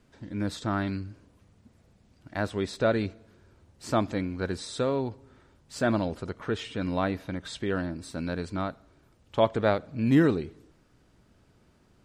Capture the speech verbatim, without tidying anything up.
in this time as we study something that is so seminal to the Christian life and experience and that is not talked about nearly